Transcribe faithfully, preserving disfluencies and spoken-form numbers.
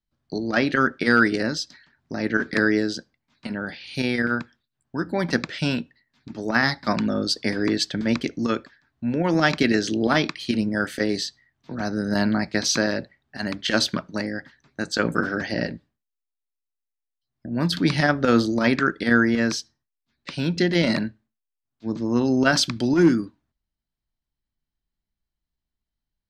lighter areas, lighter areas in her hair. We're going to paint black on those areas to make it look more like it is light hitting her face rather than, like I said, an adjustment layer that's over her head. And once we have those lighter areas painted in with a little less blue,